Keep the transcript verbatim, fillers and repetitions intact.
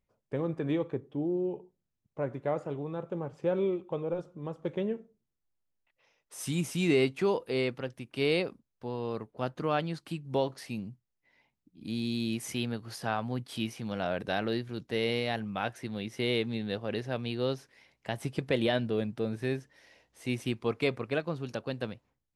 Tengo entendido que tú practicabas algún arte marcial cuando eras más pequeño. Sí, sí, de hecho, eh, practiqué por cuatro años kickboxing y sí, me gustaba muchísimo, la verdad, lo disfruté al máximo, hice mis mejores amigos casi que peleando, entonces, sí, sí, ¿por qué? ¿Por qué la consulta? Cuéntame.